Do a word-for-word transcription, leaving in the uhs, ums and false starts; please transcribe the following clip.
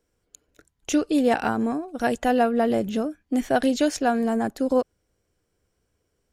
Ĉu ilia amo, rajta laŭ la leĝo, ne fariĝos laŭ la naturo